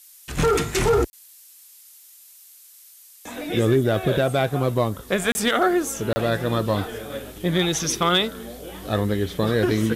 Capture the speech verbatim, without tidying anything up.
Yo, leave that. Put that back in my bunk. Is this yours? Put that back in my bunk. You think this is funny? I don't think it's funny. I think you,